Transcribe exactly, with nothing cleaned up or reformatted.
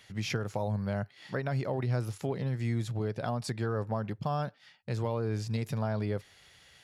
Be sure to follow him there. Right now, he already has the full interviews with Alan Segura of Martin DuPont, as well as Nathan Liley of